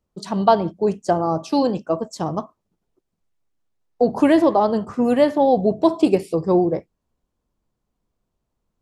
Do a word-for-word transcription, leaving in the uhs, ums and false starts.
잠바는 입고 있잖아. 추우니까. 그렇지 않아? 어, 그래서 나는 그래서 못 버티겠어, 겨울에.